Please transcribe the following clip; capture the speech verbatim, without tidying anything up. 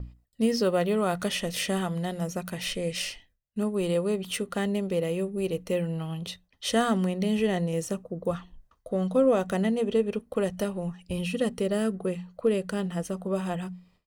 N'eizooba ry'orwakashatu shaaha munaana z'akasheeshe. N'obwire bw'ebicu kandi embeera y'obwire teri nungi. Shaaha mwenda enjura neeza kugwa konka orwakana n'ebiro ebirikukurataho enjura teragwe kureka nihaza kuba hara